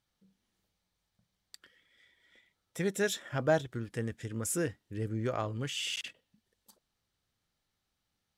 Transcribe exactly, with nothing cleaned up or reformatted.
Twitter haber bülteni firması review'yu almış.